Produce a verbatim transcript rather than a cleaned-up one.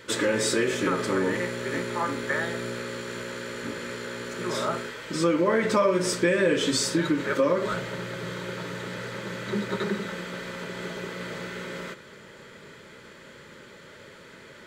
This guy's safety tool. He's like, why are you talking Spanish, you stupid fuck?